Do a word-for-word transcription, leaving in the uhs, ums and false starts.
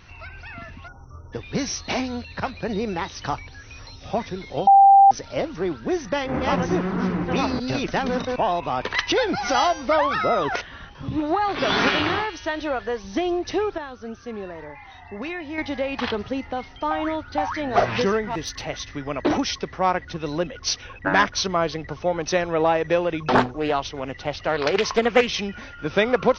The Whiz-Bang Company mascot, Horton orders every Whiz-Bang redeveloped for the chimps of the world. Welcome to the nerve center of the Zing two thousand simulator. We're here today to complete the final testing of this During this test, we want to push the product to the limits, maximizing performance and reliability. We also want to test our latest innovation, the thing that puts